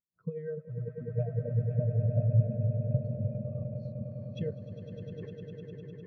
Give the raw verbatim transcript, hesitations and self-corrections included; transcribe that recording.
Clear. Cheers.